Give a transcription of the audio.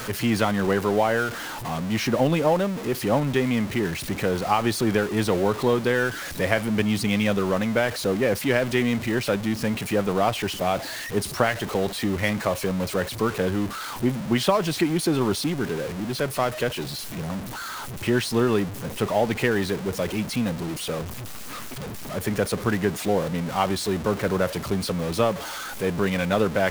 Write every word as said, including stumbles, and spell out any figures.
If he's on your waiver wire, um, you should only own him if you own Dameon Pierce, because obviously there is a workload there. They haven't been using any other running back. So yeah, if you have Dameon Pierce, I do think if you have the roster spot, it's practical to handcuff him with Rex Burkhead, who we we saw just get used as a receiver today. He just had five catches. You know, Pierce literally took all the carries with like eighteen, I believe. So I think that's a pretty good floor. I mean, obviously Burkhead would have to clean some of those up. They'd bring in another back